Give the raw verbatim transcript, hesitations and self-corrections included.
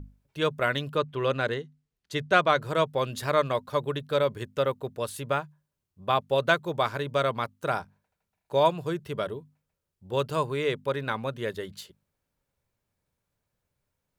ବନ୍ୟପ୍ରାଣୀଙ୍କ ତୁଳନାରେ ଚିତାବାଘର ପଞ୍ଝାର ନଖଗୁଡ଼ିକର ଭିତରକୁ ପଶିବା ବା ପଦାକୁ ବାହାରିବାର ମାତ୍ରା କମ୍ ହୋଇଥିବାରୁ ବୋଧହୁଏ ଏପରି ନାମ ଦିଆଯାଇଛି ।